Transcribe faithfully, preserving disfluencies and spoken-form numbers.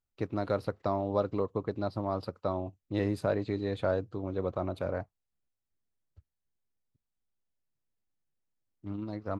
कितना कर सकता हूँ, वर्कलोड को कितना संभाल सकता हूँ, यही सारी चीज़ें शायद तू मुझे बताना चाह रहा है। एग्जाम्पल